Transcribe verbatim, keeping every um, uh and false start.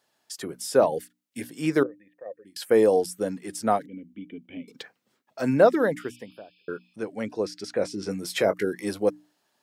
to itself. If either of these properties fails, then it's not going to be good paint. Another interesting factor that Winkles discusses in this chapter is what